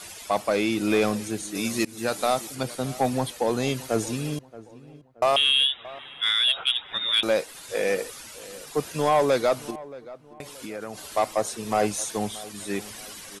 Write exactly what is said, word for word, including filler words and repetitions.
Papa aí, Leão dezesseis, ele já tá começando com algumas polêmicas. É, é, continuar o legado do que era um Papa assim mais, vamos dizer,